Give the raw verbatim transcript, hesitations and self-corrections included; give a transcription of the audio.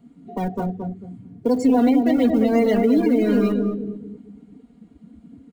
Próximamente el veintinueve de abril. Eh,